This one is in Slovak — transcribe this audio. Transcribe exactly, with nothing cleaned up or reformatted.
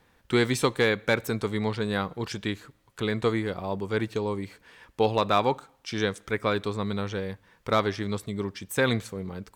Tu je vysoké percento vymoženia určitých klientových alebo veriteľových pohľadávok, čiže v preklade to znamená, že práve živnostník ručí celým svojim majetkom.